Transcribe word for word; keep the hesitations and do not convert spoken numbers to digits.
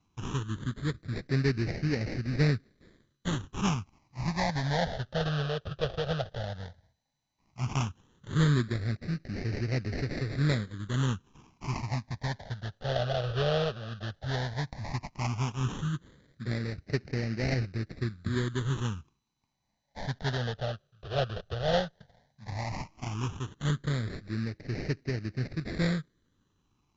Le futur qui se tombait dessus en se disant ah, le gouvernement, c'est pas le moment tout à fait remarquable. Enfin, rien ne garantit qu'il s'agira de chercheurs humains, évidemment. Ce serait peut-être des calamariens ou des pieuvres qui s'exprimeraient ainsi dans leur propre langage d'être doués de raison. Ce que l'on est en droit d'espérer, grâce à l'effort intense de notre secteur de construction,